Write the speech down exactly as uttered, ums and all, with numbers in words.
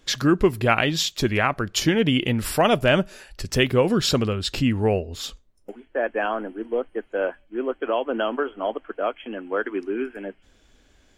group of guys to the opportunity in front of them to take over some of those key roles. We sat down and we looked at the we looked at all the numbers and all the production and where do we lose, and it's